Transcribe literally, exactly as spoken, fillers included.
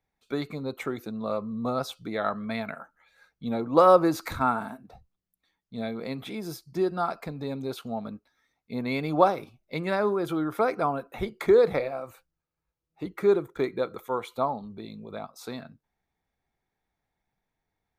Speaking the truth in love must be our manner. You know, love is kind. You know, and Jesus did not condemn this woman in any way. And, you know, as we reflect on it, he could have, he could have picked up the first stone being without sin.